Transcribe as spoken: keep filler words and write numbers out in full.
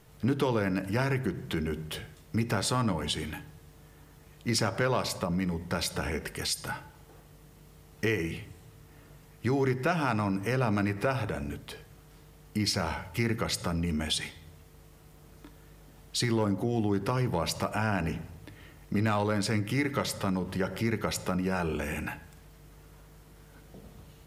Nyt olen järkyttynyt, mitä sanoisin. Isä, pelasta minut tästä hetkestä. Ei. Juuri tähän on elämäni tähdännyt. Isä, kirkasta nimesi. Silloin kuului taivaasta ääni. Minä olen sen kirkastanut ja kirkastan jälleen.